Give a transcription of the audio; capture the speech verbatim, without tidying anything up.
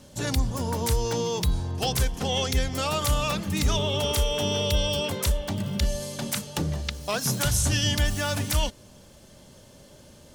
پا به پای من بیا، از نسیم دریا